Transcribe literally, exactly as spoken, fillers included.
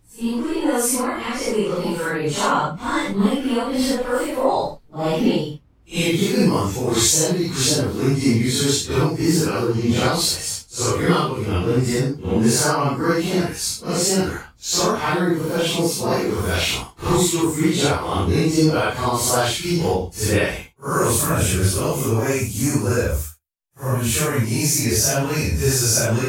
Including those who aren't actively looking for a new job, but might be open to the perfect role, like me. In a given month, over seventy percent of LinkedIn users don't visit other leading job sites. So if you're not looking on LinkedIn, don't miss out on great candidates like Sandra. Start hiring professionals like a professional. Post your free job on linkedin.com slash people today. Earl's Furniture is built for the way you live. From ensuring easy assembly and disassembly